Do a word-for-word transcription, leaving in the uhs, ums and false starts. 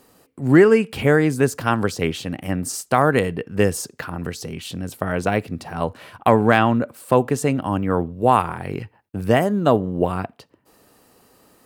really carries this conversation and started this conversation, as far as I can tell, around focusing on your why, then the what,